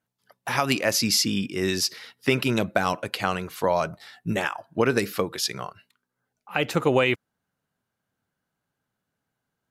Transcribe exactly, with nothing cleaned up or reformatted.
how the S E C is thinking about accounting fraud now. What are they focusing on? I took away